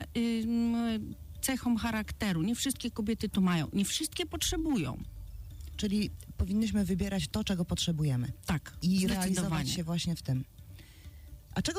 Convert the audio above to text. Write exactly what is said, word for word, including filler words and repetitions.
cechą charakteru. Nie wszystkie kobiety to mają. Nie wszystkie potrzebują. Czyli powinnyśmy wybierać to, czego potrzebujemy. Tak, i realizować się właśnie w tym. A czego